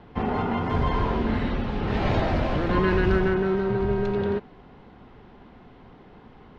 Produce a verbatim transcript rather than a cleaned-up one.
No, no, no, no, no, no, no, no, no, no, no.